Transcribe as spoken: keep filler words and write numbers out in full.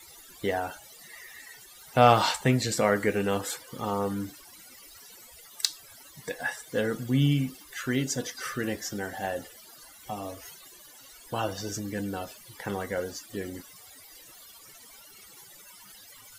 yeah, uh, things just are good enough. Um, there, we create such critics in our head of, wow, this isn't good enough. Kind of like I was doing